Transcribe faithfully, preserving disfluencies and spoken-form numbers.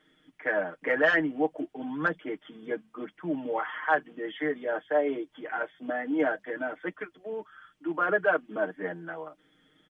کە گەلانی وەکو ئومەتێکی یەکگرتو و موحەد لەژێر یاسایەکی ئاسمانیە پێناسە کرد بوو دووبارە دابمەرزێننەوە.